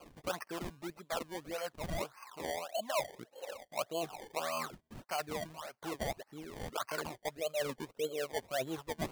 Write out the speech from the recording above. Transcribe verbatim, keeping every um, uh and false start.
których budzi bardzo wiele to emocji. Otóż stadion pływacki Akademii Podjętych w tym obszarze